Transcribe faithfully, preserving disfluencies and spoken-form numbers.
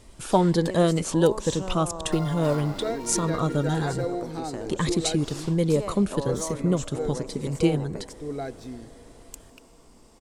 fond and earnest look that had passed between her and some other man, the attitude of familiar confidence, if not of positive endearment.